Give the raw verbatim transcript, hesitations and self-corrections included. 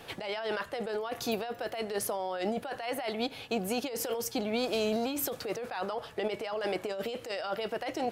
D'ailleurs, il y a Martin Benoît qui va peut-être de son euh, hypothèse à lui. Il dit que selon ce qu'il lui il lit sur Twitter, pardon, le météore, la météorite euh, aurait peut-être une